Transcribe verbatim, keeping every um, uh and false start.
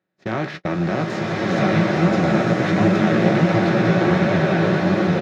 Sozialstandards seien integraler Bestandteil der Demokratie.